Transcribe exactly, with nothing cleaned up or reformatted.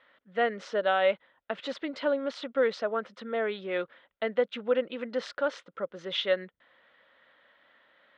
Then, said I, I've just been telling Mister Bruce I wanted to marry you, and that you wouldn't even discuss the proposition.